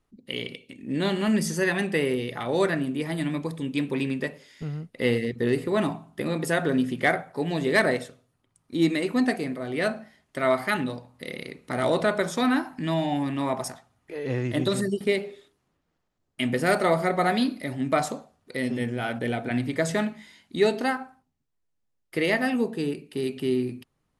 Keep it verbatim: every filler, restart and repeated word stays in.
eh, no, no necesariamente ahora ni en diez años, no me he puesto un tiempo límite, Ujú. eh, pero dije, bueno, tengo que empezar a planificar cómo llegar a eso. Y me di cuenta que en realidad trabajando eh, para otra persona no, no va a pasar. Es difícil. Entonces dije, empezar a trabajar para mí es un paso eh, de Sí. la, de la planificación y otra, crear algo que,